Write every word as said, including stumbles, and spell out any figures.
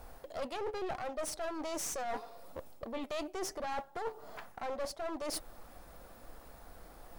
again we'll understand this, uh, we'll take this graph to understand this